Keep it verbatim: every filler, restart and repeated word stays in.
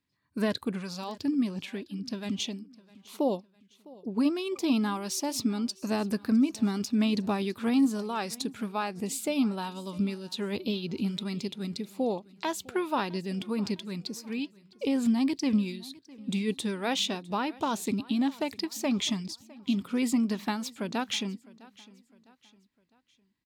that could result in military intervention. four. We maintain our assessment that the commitment made by Ukraine's allies to provide the same level of military aid in twenty twenty-four as provided in twenty twenty-three is negative news due to Russia bypassing ineffective sanctions, increasing defense production,